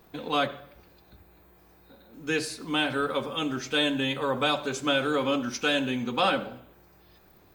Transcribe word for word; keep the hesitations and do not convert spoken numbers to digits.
like this matter of understanding, or about this matter of understanding the Bible.